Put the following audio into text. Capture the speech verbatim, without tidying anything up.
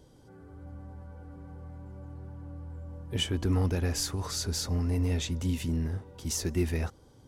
Je demande à la source son énergie divine qui se déverse